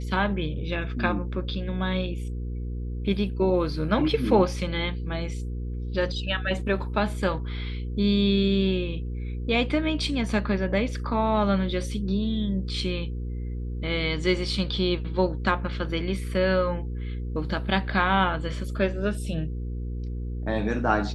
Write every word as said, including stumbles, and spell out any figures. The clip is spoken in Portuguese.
sabe? Já ficava um Hum. pouquinho mais perigoso. Não que Uhum. fosse, né? Mas já tinha mais preocupação. E, e aí também tinha essa coisa da escola no dia seguinte. É, às vezes tinha que voltar para fazer lição, voltar para casa, essas coisas assim. É verdade.